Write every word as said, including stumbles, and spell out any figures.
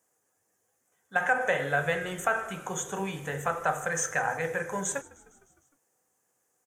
La cappella venne infatti costruita e fatta affrescare per consentire